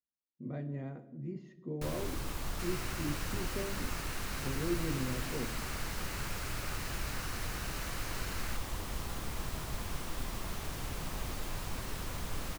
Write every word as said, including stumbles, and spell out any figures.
Baina disko hau utzi zuten oroimenerako.